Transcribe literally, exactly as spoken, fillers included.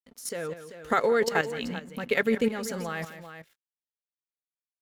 So prioritizing, like everything else in life,